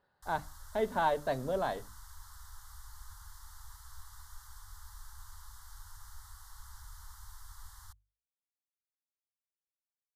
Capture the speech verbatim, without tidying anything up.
อ่ะให้ทายแต่งเมื่อไหร่